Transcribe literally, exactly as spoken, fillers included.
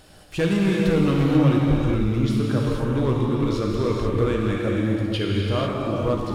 Fjalimit nominori për kryeministër ka përfunduar duke prezantuar për brejën e kabinetit qeveritar, u